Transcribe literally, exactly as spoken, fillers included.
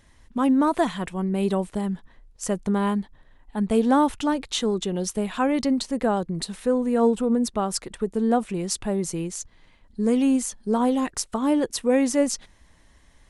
"My mother had one made of them," said the man, and they laughed like children as they hurried into the garden to fill the old woman's basket with the loveliest posies. Lilies, lilacs, violets, roses.